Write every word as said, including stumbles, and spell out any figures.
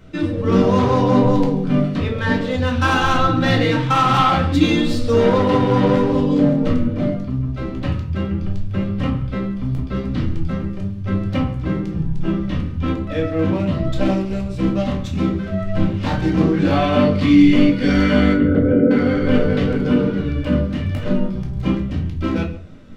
You broke. Imagine how many hearts you stole. Everyone in town knows about you. Happy-go-lucky girl.